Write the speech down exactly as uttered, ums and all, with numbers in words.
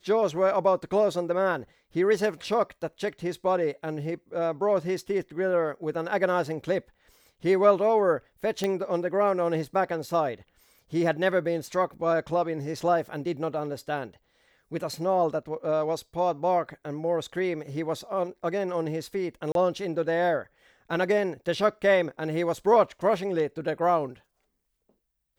jaws were about to close on the man. He received shock that checked his body, and he uh, brought his teeth together with an agonizing clip. He rolled over, fetching on the ground on his back and side. He had never been struck by a club in his life and did not understand. With a snarl that uh, was part bark and more scream, he was on, again on his feet and launched into the air. And again the shock came, and he was brought crushingly to the ground.